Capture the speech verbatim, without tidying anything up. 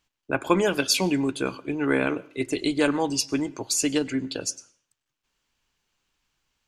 La première version du moteur Unreal était également disponible pour Sega Dreamcast.